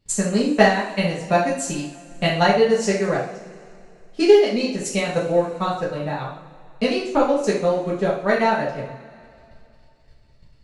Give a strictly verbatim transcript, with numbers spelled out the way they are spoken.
Sim leaned back in his bucket seat and lighted a cigarette. He didn't need to scan the board constantly now. Any trouble signal would jump right out at him.